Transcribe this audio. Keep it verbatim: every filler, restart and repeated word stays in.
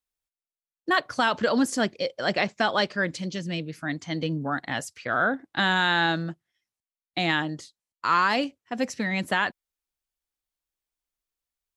not clout, but almost like, it, like I felt like her intentions maybe for intending weren't as pure. Um, and I have experienced that.